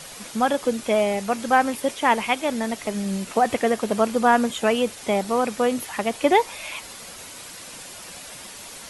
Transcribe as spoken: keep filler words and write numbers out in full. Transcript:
في مرة كنت برضو بعمل سيرش على حاجة، ان انا كان في وقت كده كنت برضو بعمل شوية باوربوينت وحاجات كده.